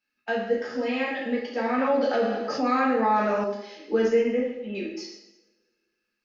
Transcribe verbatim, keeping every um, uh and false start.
of the Clan MacDonald of Clonronald was in dispute.